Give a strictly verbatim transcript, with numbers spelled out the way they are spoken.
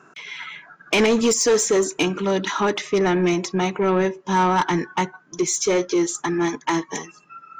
Energy sources include hot filament, microwave power, and arc discharges, among others.